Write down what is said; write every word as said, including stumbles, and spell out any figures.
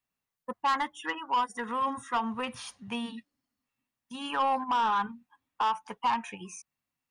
The pantry was the room from which the yeoman of the pantries